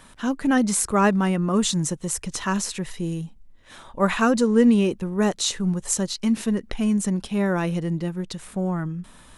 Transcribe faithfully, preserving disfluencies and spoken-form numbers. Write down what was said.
How can I describe my emotions at this catastrophe, or how delineate the wretch whom with such infinite pains and care I had endeavored to form?